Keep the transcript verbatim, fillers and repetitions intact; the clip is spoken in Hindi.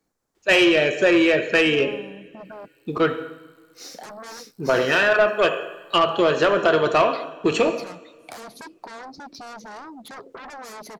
सही है, सही है, सही है। हम्म। गुड। अब मेरी बढ़िया यार, आप तो आप तो अच्छा बता रहे हो। बताओ, पूछो। अच्छा, ऐसी कौन सी चीज है जो उड़ नहीं सकती